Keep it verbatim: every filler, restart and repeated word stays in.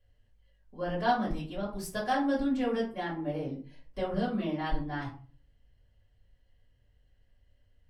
वर्गामध्ये किंवा पुस्तकांमधून जेवढं ज्ञान मिळेल तेवढं मिळणार नाही.